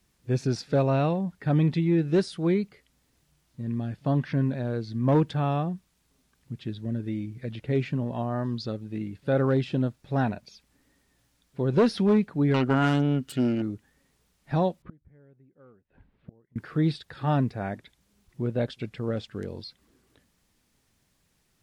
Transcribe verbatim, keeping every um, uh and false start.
This is Phil L. coming to you this week in my function as MOTAW, which is one of the educational arms of the Federation of Planets. For this week, we are going to help prepare the Earth for increased contact with extraterrestrials.